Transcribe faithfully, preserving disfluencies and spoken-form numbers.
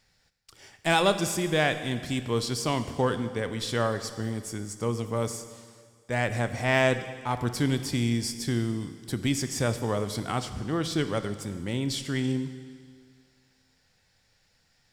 And I love to see that in people. It's just so important that we share our experiences. Those of us that have had opportunities to, to be successful, whether it's in entrepreneurship, whether it's in mainstream,